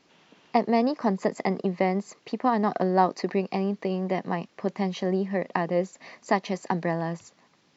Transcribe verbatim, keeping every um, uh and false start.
at many concerts and events people are not allowed to bring anything that might potentially hurt others such as umbrellas